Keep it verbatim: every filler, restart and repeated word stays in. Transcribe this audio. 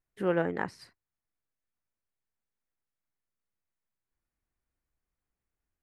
rol oynar.